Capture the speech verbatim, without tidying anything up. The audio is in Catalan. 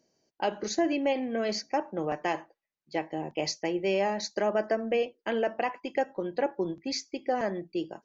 El procediment no és cap novetat, ja que aquesta idea es troba també en la pràctica contrapuntística antiga.